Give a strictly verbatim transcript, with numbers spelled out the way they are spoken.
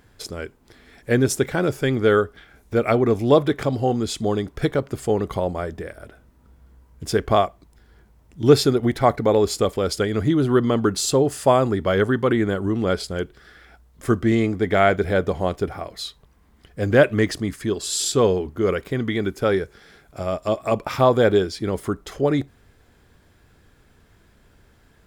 last night. And it's the kind of thing there that I would have loved to come home this morning, pick up the phone and call my dad and say, Pop, listen, that we talked about all this stuff last night. You know, he was remembered so fondly by everybody in that room last night for being the guy that had the haunted house. And that makes me feel so good. I can't even begin to tell you uh, uh, how that is. You know, for twenty